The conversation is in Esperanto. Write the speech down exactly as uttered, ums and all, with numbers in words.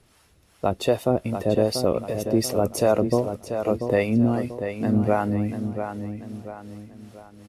La ĉefa intereso estis la cerbo, proteinoj, membranoj.